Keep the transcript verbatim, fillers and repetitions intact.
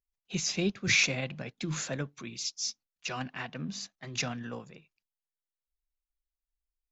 His fate was shared by two fellow priests, John Adams and John Lowe.